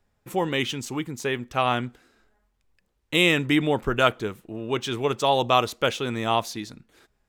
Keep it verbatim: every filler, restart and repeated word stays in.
formation so we can save time and be more productive, which is what it's all about, especially in the off season.